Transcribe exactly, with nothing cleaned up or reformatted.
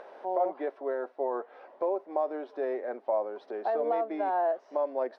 fun giftware for both Mother's Day and Father's Day. So I love maybe that. Mom likes